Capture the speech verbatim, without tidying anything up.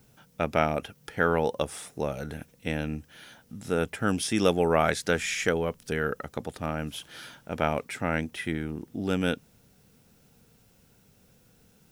about peril of flood, and the term sea level rise does show up there a couple times about trying to limit